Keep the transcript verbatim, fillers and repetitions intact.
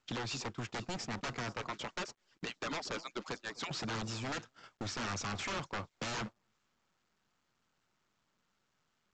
qu'il a aussi sa touche technique, ce n'est pas qu'un attaquant de surface, mais évidemment, sa zone de prédilection, c'est dans les dix-huit mètres, où c'est un, un tueur, quoi.